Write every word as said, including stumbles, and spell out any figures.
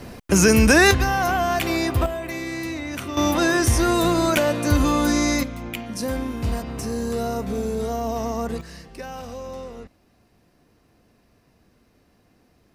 जिंदगानी बड़ी खूबसूरत हुई, जन्नत अब और क्या हो।